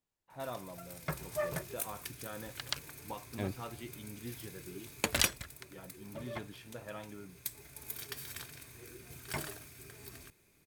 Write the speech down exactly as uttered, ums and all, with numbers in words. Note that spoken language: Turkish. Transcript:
her anlamda çok gerekli. Artık yani baktığımda evet. sadece İngilizce de değil. Yani İngilizce dışında herhangi bir